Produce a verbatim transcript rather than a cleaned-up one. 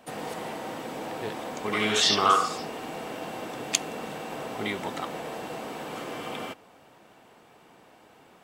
保留します。保留ボタン。